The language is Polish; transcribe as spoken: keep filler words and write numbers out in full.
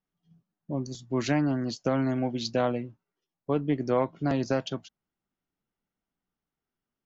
Od wzburzenia niezdolny mówić dalej, podbiegł do okna i zaczął